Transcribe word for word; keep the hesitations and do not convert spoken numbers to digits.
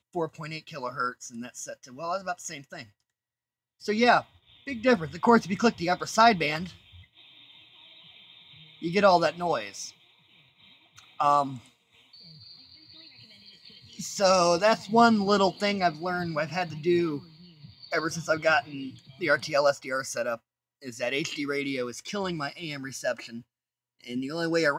four point eight kilohertz, and that's set to, well, that's about the same thing. So yeah, big difference. Of course, if you click the upper sideband, you get all that noise. Um, so that's one little thing I've learned I've had to do ever since I've gotten the R T L S D R set up, is that H D radio is killing my A M reception. And the only way around